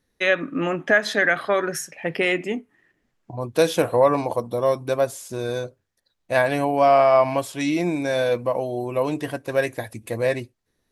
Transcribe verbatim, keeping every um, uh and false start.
هي منتشرة خالص الحكاية دي. منتشر حوار المخدرات ده، بس آه، يعني هو مصريين آه، بقوا، لو انت خدت بالك تحت الكباري